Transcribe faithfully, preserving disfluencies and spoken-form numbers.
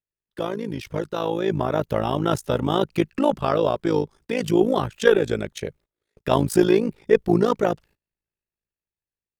ભૂતકાળની નિષ્ફળતાઓએ મારા તણાવના સ્તરમાં કેટલો ફાળો આપ્યો તે જોવું આશ્ચર્યજનક છે. કાઉન્સેલિંગ એ પુનઃપ્રાપ્તિ